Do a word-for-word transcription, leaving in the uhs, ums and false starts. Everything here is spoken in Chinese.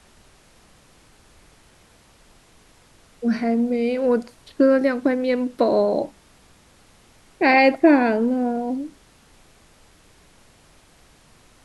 我还没，我吃了两块面包，太惨了。